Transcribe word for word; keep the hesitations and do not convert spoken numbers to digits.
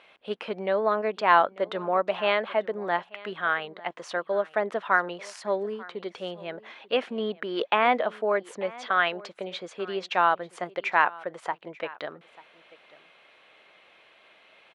He could no longer doubt that De Morbihan had been left behind at the Circle of Friends of Harmony solely to detain him, if need be, and afford Smith time to finish his hideous job and set the trap for the second victim.